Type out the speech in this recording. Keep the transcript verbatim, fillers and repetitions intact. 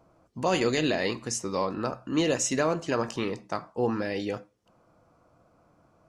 Voglio che lei, questa donna, mi resti davanti la macchinetta, o meglio